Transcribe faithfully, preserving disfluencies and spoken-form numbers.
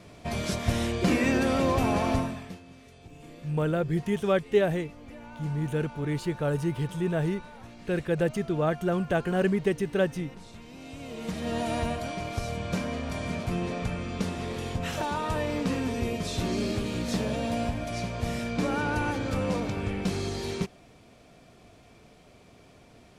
मला भीतीच वाटते आहे की मी जर पुरेशी काळजी घेतली नाही तर कदाचित वाट लावून टाकणार मी त्या चित्राची.